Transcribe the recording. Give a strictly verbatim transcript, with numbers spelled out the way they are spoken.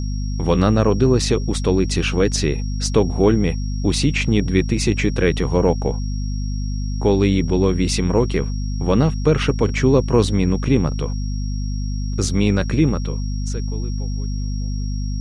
Вона народилася у столиці Швеції, Стокгольмі, у січні дві тисячі третього року. Коли їй було вісім років, вона вперше почула про зміну клімату. Зміна клімату – це коли погодні